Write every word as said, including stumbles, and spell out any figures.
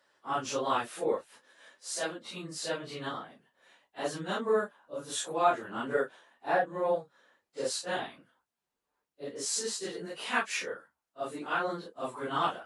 On July fourth, seventeen seventy-nine, as a member of the squadron under Admiral D'Estaing, it assisted in the capture of the island of Grenada.